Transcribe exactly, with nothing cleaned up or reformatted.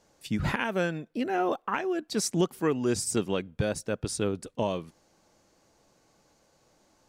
If you haven't, you know, I would just look for lists of like best episodes of